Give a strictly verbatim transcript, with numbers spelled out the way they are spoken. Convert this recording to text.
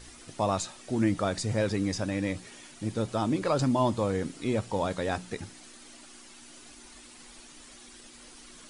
palasi kuninkaiksi Helsingissä, niin, niin, niin tota, minkälaisen maun toi I F K-aika jätti?